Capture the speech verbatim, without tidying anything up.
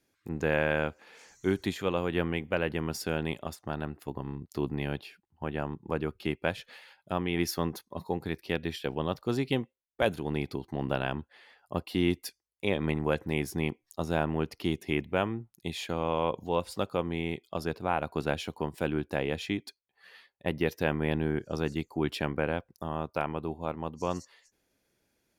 de őt is valahogyan még belegyömöszölni, azt már nem fogom tudni, hogy hogyan vagyok képes. Ami viszont a konkrét kérdésre vonatkozik, én Pedro Netót mondanám, akit élmény volt nézni az elmúlt két hétben, és a Wolvesnak, ami azért várakozásokon felül teljesít, egyértelműen ő az egyik kulcsembere a támadó harmadban.